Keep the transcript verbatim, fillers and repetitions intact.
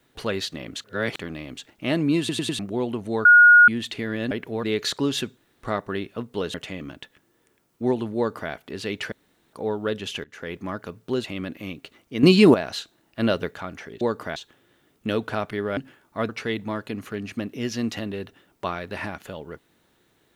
place names, character names, and music in World of Warcraft used herein or the exclusive property of Blizzard Entertainment. World of Warcraft is a trademark or registered trademark of Blizzard Entertainment, Incorporated in the U S and other countries. Warcraft. No copyright or trademark infringement is intended by the Halfell Report.